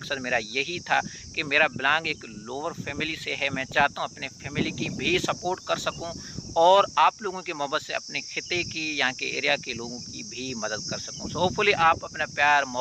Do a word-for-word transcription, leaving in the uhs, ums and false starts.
मकसद मेरा यही था कि मेरा बिलोंग एक लोअर फैमिली से है। मैं चाहता हूँ अपने फैमिली की भी सपोर्ट कर सकूँ और आप लोगों की मोहब्बत से अपने खिते की, यहाँ के एरिया के लोगों की भी मदद कर सकूँ। सो होपफुली आप अपना प्यार